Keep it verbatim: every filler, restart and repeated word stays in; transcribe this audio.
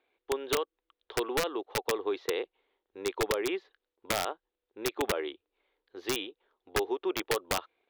পুঞ্জত থলুৱা লোকসকল হৈছে নিকোবাৰিজ বা নিকোবাৰী, যি বহুতো দ্বীপত বাস